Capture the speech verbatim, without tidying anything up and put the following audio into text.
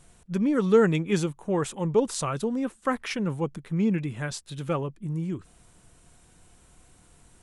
The mere learning is, of course, on both sides only a fraction of what the community has to develop in the youth.